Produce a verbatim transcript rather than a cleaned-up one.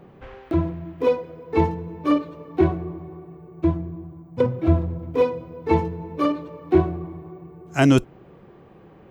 À noter